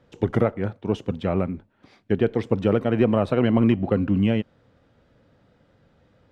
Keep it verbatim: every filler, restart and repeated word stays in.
bergerak ya, terus berjalan. Jadi dia terus berjalan karena dia merasakan memang ini bukan dunia